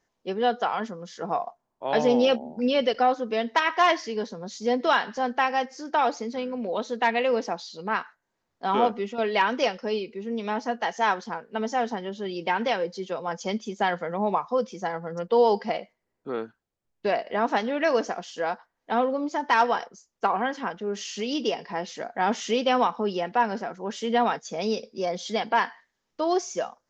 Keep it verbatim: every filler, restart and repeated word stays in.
也不知道早上什么时候，哦、而且你也你也得告诉别人大概是一个什么时间段，这样大概知道形成一个模式，大概六个小时嘛。然后比如说两点可以，比如说你们要想打下午场，那么下午场就是以两点为基准，往前提三十分钟或往后提三十分钟都 OK。对对，然后反正就是六个小时。然后如果我们想打晚早上场，就是十一点开始，然后十一点往后延半个小时，或十一点往前延延十点半都行。